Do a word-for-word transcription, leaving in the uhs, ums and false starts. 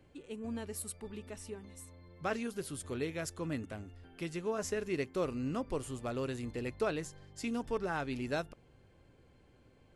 en una de sus publicaciones. Varios de sus colegas comentan que llegó a ser director no por sus valores intelectuales, sino por la habilidad